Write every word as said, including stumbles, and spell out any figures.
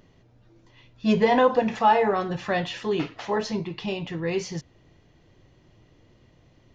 He then opened fire on the French fleet, forcing Duquesne to raise his